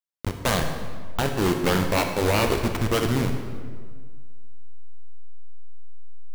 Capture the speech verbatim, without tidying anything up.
Fine. I believe learning thought for a while, but who converted me?